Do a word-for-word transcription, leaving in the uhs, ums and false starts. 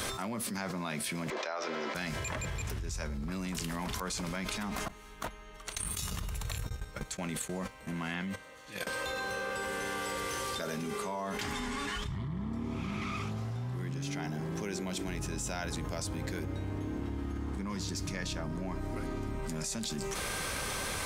I went from having like a few hundred thousand in the bank to just having millions in your own personal bank account at twenty-four in Miami. Yeah. Got a new car. We were just trying to put as much money to the side as we possibly could. We can always just cash out more. Right. You know, essentially.